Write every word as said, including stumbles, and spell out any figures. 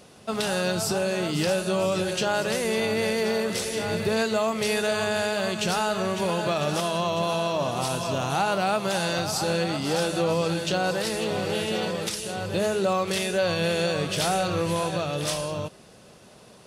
سیدالکریم دلا میره کرب و بلا از حرم سیدالکریم دلا میره کرب و بلا.